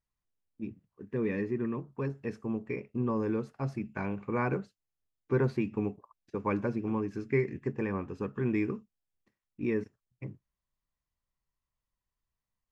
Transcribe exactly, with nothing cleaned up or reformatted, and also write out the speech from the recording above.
Y te voy a decir uno, pues es como que no de los así tan raros, pero sí como que hizo falta, así como dices que, que te levantas sorprendido. Y es,